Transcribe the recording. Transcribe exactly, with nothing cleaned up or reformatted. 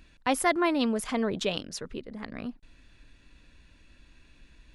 I said my name was Henry James, repeated Henry.